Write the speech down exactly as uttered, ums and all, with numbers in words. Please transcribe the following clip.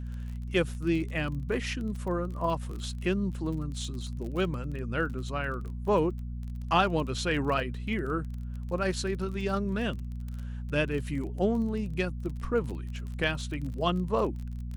If the ambition for an office influences the women in their desire to vote, I want to say right here what I say to the young men, that if you only get the privilege of casting one vote,